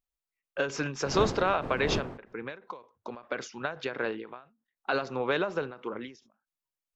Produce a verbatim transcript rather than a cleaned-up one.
El sensesostre apareixen per primer cop com a personatge rellevant a les novel·les del naturalisme.